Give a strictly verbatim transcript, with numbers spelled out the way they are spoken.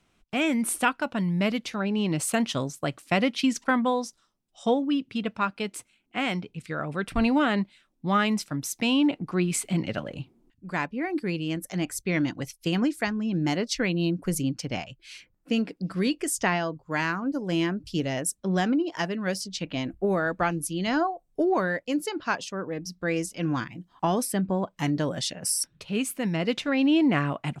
And stock up on Mediterranean essentials like feta cheese crumbles, whole wheat pita pockets, and, if you're over twenty-one, wines from Spain, Greece, and Italy. Grab your ingredients and experiment with family-friendly Mediterranean cuisine today. Think Greek-style ground lamb pitas, lemony oven-roasted chicken, or bronzino, or instant pot short ribs braised in wine. All simple and delicious. Taste the Mediterranean now at